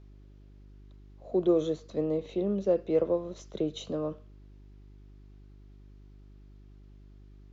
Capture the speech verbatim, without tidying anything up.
художественный фильм за первого встречного